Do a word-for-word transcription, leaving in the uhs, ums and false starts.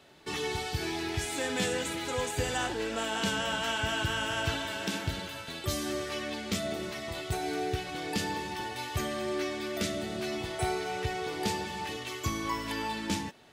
se me destroza el alma.